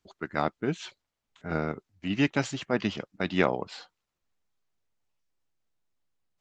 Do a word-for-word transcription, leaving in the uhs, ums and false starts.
hochbegabt bist. Äh, wie wirkt das sich bei dich, bei dir aus?